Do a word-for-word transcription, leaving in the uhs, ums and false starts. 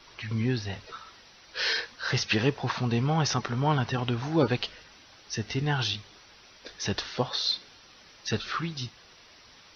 du mieux-être. Respirez profondément et simplement à l'intérieur de vous avec cette énergie, cette force, cette fluidité